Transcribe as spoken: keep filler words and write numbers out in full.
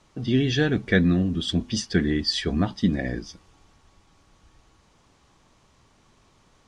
dirigea le canon de son pistolet sur Martinez.